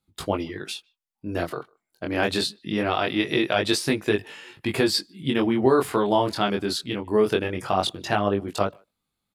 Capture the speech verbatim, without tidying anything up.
twenty years. Never. I mean, I just, you know, I it, I just think that because, you know, we were for a long time at this, you know, growth at any cost mentality. We've talked